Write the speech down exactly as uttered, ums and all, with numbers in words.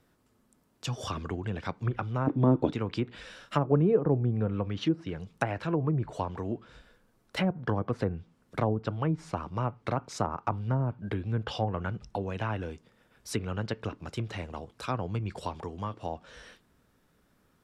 เจ้าความรู้เนี่ยแหละครับมีอำนาจมากกว่าที่เราคิดหากวันนี้เรามีเงินเรามีชื่อเสียงแต่ถ้าเราไม่มีความรู้แทบร้อยเปอร์เซ็นต์เราจะไม่สามารถรักษาอำนาจหรือเงินทองเหล่านั้นเอาไว้ได้เลยสิ่งเหล่านั้นจะกลับมาทิ่มแทงเราถ้าเราไม่มีความรู้มากพอ